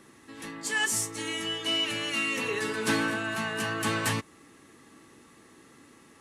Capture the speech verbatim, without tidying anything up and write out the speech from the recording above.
Just a